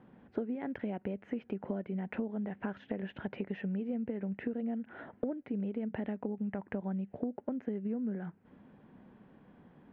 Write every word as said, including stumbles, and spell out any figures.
sowie Andrea Betzig, die Koordinatorin der Fachstelle Strategische Medienbildung Thüringen, und die Medienpädagogen Doktor Ronny Krug und Silvio Müller.